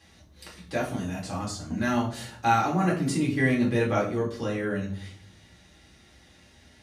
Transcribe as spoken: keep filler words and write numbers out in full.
Definitely, that's awesome. Now, uh, I want to continue hearing a bit about your player and